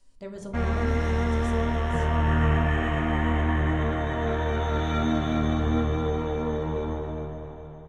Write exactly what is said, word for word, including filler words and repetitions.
There was a